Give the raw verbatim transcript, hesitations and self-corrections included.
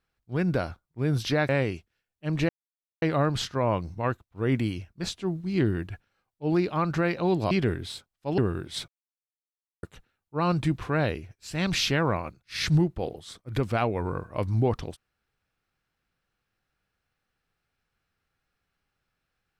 Linda, Lynn's Jack A, M J Armstrong, Mark Brady, Mister Weird, Oli Andre Ola, Peters, Followers, Ron Dupre, Sam Sharon, Schmooples, a devourer of mortals.